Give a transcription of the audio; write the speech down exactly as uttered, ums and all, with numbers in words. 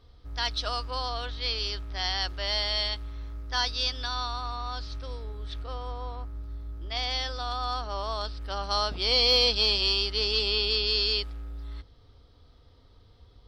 Та чого ж в тебе таїно стужко, не ласкові рід?